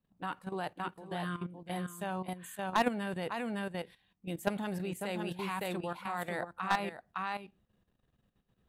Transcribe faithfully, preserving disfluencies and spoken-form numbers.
not to let not people to down. Let people down. And so, and so, I don't know that. I don't know that. You know, sometimes we sometimes say we, we have, to, we work have to work harder. I, I.